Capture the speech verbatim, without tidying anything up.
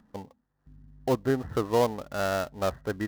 один сезон е, на стабільній